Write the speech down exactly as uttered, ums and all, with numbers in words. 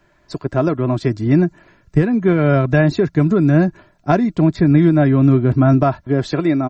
这个他老着弄些基因，这人个但是根本呢，阿里中期能有那有那个什么吧，个实力呢。